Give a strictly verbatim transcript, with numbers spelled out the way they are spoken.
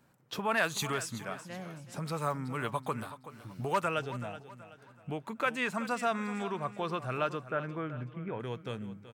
초반에 아주 지루했습니다. 네. 삼 사 삼을 왜 바꿨나? 뭐가 달라졌나? 뭐 끝까지 삼 사 삼으로 바꿔서 달라졌다는 걸 느끼기 어려웠던